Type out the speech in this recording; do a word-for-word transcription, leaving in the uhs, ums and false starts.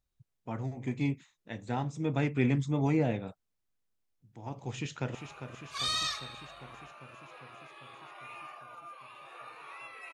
पढ़ूं, क्योंकि एग्जाम्स में भाई, प्रीलिम्स में वही आएगा। बहुत कोशिश कर कोशिश कर कोशिश कर कोशिश कर कोशिश कर कोशिश कर कोशिश कर कोशिश कर कोशिश कर कोशिश कर कोशिश कर कोशिश कर कोशिश कर